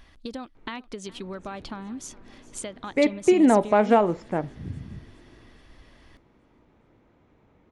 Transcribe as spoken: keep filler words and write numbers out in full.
You don't act as if you were by times, said Aunt Jemison. Пеппино, пожалуйста.